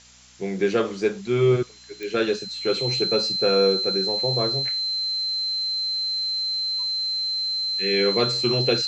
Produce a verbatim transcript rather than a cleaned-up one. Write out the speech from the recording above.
Donc déjà, vous êtes deux. Donc déjà, il y a cette situation. Je sais pas si tu as des enfants, par exemple. Et en fait, selon ta